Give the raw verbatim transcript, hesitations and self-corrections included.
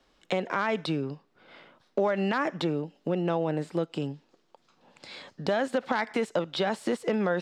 and I do or not do when no one is looking? Does the practice of justice and mercy